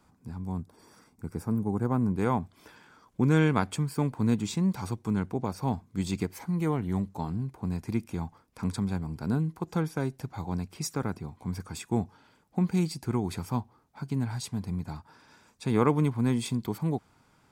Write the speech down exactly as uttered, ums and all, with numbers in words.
네, 한번 이렇게 선곡을 해봤는데요. 오늘 맞춤송 보내주신 다섯 분을 뽑아서 뮤직앱 삼 개월 이용권 보내드릴게요. 당첨자 명단은 포털사이트 박원의 키스더라디오 검색하시고 홈페이지 들어오셔서 확인을 하시면 됩니다. 자, 여러분이 보내주신 또 선곡